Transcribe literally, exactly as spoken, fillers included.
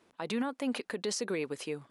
I do not think it could disagree with you.